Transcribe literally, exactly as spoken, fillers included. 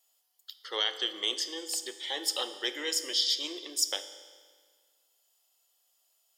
Proactive maintenance depends on rigorous machine inspection.